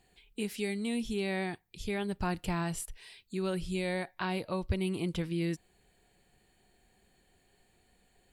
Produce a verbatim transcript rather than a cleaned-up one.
If you're new here, here on the podcast, you will hear eye-opening interviews